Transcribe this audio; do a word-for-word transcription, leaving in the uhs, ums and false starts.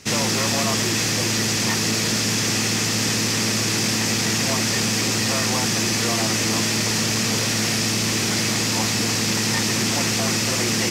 So we're one on the east coast. You want to take the turn west and you're on out of the road. twenty-four,